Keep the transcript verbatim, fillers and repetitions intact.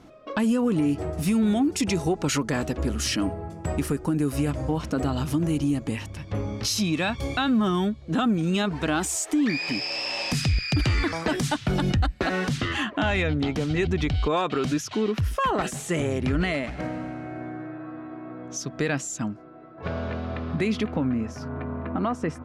Aí eu olhei, vi um monte de roupa jogada pelo chão. E foi quando eu vi a porta da lavanderia aberta. Tira a mão da minha Brastemp. Ai, amiga, medo de cobra ou do escuro? Fala sério, né? Superação. Desde o começo, a nossa